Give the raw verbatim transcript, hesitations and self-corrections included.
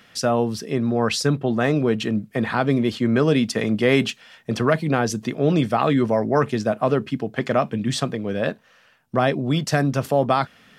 themselves in more simple language and, and having the humility to engage and to recognize that the only value of our work is that other people pick it up and do something with it, right? We tend to fall back